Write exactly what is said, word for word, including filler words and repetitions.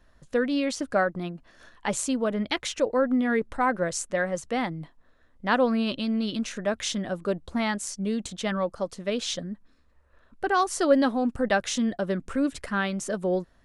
thirty years of gardening, I see what an extraordinary progress there has been, not only in the introduction of good plants new to general cultivation, but also in the home production of improved kinds of old